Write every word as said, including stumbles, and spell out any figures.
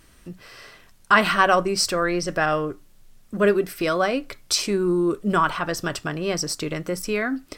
I had all these stories about what it would feel like to not have as much money as a student this year.